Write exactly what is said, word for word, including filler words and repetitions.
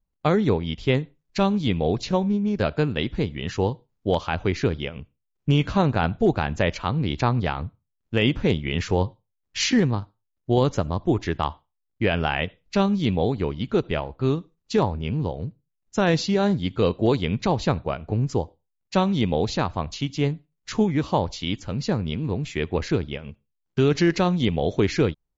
而有一天，张艺谋悄咪咪地跟雷佩云说，我还会摄影，你看敢不敢在厂里张扬？雷佩云说，是吗？我怎么不知道？原来张艺谋有一个表哥叫宁龙，在西安一个国营照相馆工作。张艺谋下放期间，出于好奇曾向宁龙学过摄影，得知张艺谋会摄影，